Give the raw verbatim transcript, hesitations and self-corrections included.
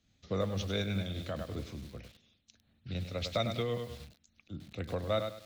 podamos ver en el campo de fútbol. Mientras tanto, recordad